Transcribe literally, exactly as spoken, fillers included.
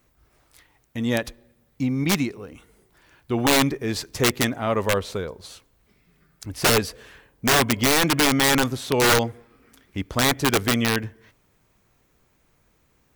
And yet, immediately, the wind is taken out of our sails. It says, Noah began to be a man of the soil. He planted a vineyard.